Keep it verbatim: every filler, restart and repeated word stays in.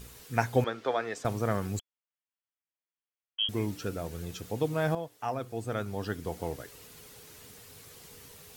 na komentovanie samozrejme musí Google Chat alebo niečo podobného, ale pozerať môže kdokoľvek.